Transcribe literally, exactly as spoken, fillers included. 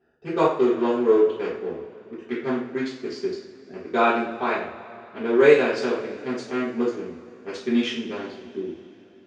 Think of those long roads before, which become priestesses at the guarding fire, and array thyself in transparent muslin, as Phoenician dancers do.